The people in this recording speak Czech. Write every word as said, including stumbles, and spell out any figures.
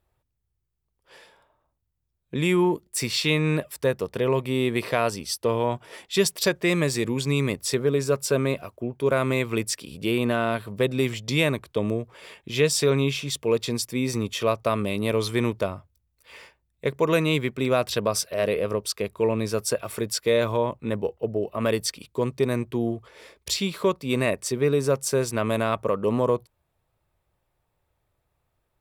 Liu Cixin v této trilogii vychází z toho, že střety mezi různými civilizacemi a kulturami v lidských dějinách vedly vždy jen k tomu, že silnější společenství zničila ta méně rozvinutá. Jak podle něj vyplývá třeba z éry evropské kolonizace afrického nebo obou amerických kontinentů, příchod jiné civilizace znamená pro domorodce